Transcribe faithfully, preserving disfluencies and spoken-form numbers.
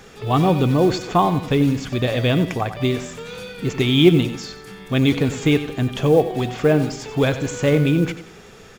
One of the most fun things with an event like this is the evenings, when you can sit and talk with friends who has the same interest.